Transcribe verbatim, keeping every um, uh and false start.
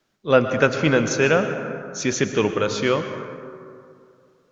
L'entitat financera, si accepta l'operació,